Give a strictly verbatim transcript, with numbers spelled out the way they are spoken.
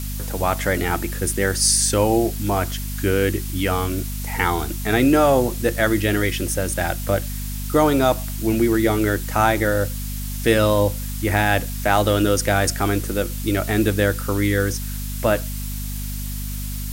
to watch right now because there's so much good young talent. And I know that every generation says that, but growing up when we were younger, Tiger, Phil, you had Faldo and those guys coming to the, you know, end of their careers, but